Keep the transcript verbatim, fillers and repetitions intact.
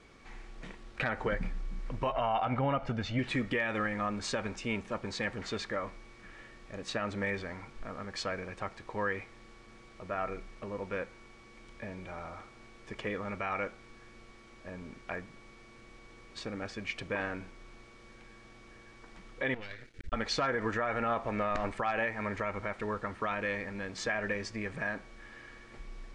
kind of quick. But uh, I'm going up to this YouTube gathering on the seventeenth up in San Francisco, and it sounds amazing. I'm excited. I talked to Corey about it a little bit, and uh, to Caitlin about it, and I sent a message to Ben. Anyway, I'm excited. We're driving up on the on Friday. I'm going to drive up after work on Friday, and then Saturday's the event.